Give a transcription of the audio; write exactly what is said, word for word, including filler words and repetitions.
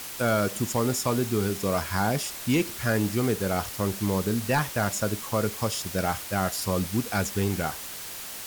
طوفان سال دو هزار و هشت یک پنجم درختان که معادل ده درصد کار کاشت درخت در سال بود از بین رفت.